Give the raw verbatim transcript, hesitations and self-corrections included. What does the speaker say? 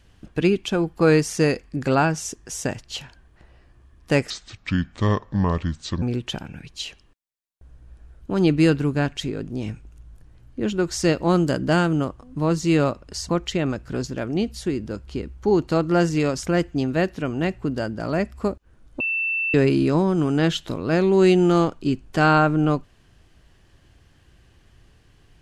Priča u kojoj se glas seća. Tekst čita Marica Miličanović. On je bio drugačiji od nje. Još dok se onda davno vozio s kočijama kroz ravnicu i dok je put odlazio s letnjim vetrom nekuda daleko, bio je i on u nešto lelujno i tavno